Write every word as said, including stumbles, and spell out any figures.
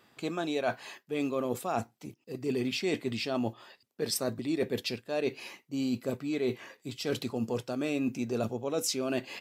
che maniera vengono fatti eh, delle ricerche, diciamo, per stabilire, per cercare di capire i certi comportamenti della popolazione